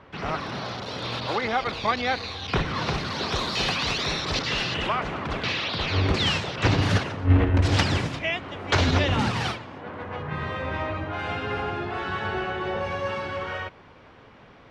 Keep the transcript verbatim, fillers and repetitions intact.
Uh, are we having fun yet? Lost. Can't defeat Jedi.